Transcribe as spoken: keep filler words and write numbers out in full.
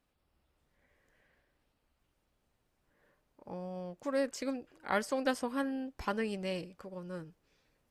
어, 그래. 지금 알쏭달쏭한 반응이네. 그거는.